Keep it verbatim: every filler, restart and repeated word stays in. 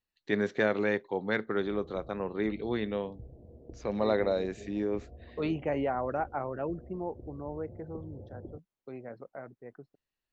tienes que darle de comer, pero ellos lo tratan horrible. Uy, no, son Sí, sí, sí, sí. malagradecidos. Oiga, y ahora, ahora último, uno ve que esos muchachos, oiga, eso, ahorita que usted